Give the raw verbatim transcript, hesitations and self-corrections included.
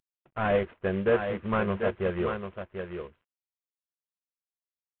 a extender sus manos hacia Dios.